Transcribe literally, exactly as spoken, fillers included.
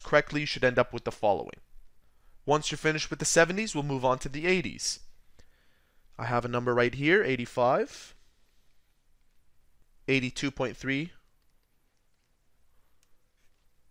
correctly, you should end up with the following. Once you're finished with the seventies, we'll move on to the eighties. I have a number right here, eighty-five, eighty-two point three,